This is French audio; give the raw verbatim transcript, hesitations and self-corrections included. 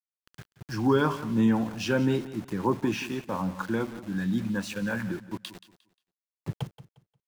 joueur n'ayant jamais été repêché par un club de la Ligue nationale de hockey.